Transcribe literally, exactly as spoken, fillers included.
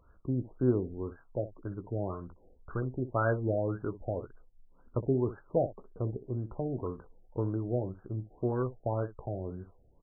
These fields were stuck in the ground twenty-five yards apart, but they were stuck and entangled only once in four or five times.